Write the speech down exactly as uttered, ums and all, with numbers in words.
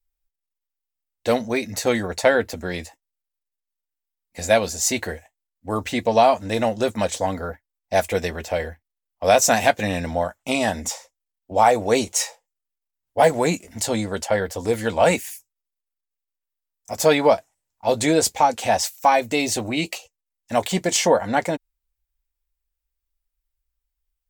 Don't wait until you're retired to breathe. Because that was the secret. Wear people out and they don't live much longer after they retire. Well, that's not happening anymore. And why wait? Why wait until you retire to live your life? I'll tell you what, I'll do this podcast five days a week and I'll keep it short. I'm not going to